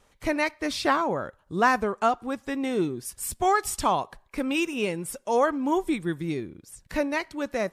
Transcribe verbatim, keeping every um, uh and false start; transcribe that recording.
Connect the Shower, lather up with the news, sports talk, comedians, or movie reviews. Connect with that